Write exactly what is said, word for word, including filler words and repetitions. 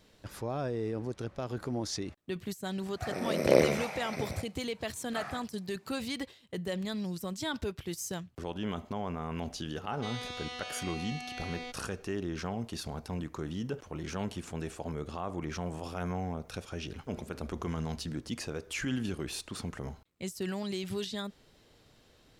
fois et on ne voudrait pas recommencer. De plus, un nouveau traitement a été développé hein, pour traiter les personnes atteintes de Covid. Damien nous en dit un peu plus. Aujourd'hui, maintenant, on a un antiviral hein, qui s'appelle Paxlovid qui permet de traiter les gens qui sont atteints du Covid pour les gens qui font des formes graves ou les gens vraiment euh, très fragiles. Donc en fait, un peu comme un antibiotique, ça va tuer le virus, tout simplement. Et selon les Vosgiens,